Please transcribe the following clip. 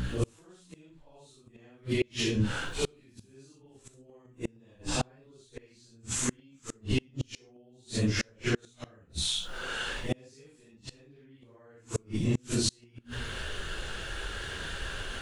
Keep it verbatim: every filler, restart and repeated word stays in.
The first impulse of navigation took its visible form in that timeless basin free from hidden shoals and treacherous currents, as if in tender regard for the infancy